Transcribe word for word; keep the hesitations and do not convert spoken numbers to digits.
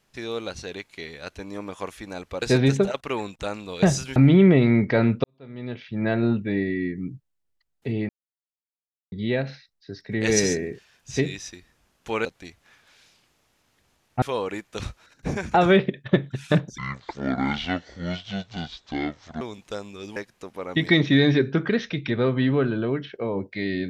Ha sido la serie que ha tenido mejor final. Para ¿Te has eso te visto? estaba preguntando. Ese es mi... A mí me encantó también el final de eh, Guías. Se Ese es... escribe, Sí, ¿sí? sí. Por a ti. Mi favorito. A ver, Por eso justo te estaba preguntando. Es perfecto para qué mí. coincidencia. ¿Tú crees que quedó vivo el Lelouch o que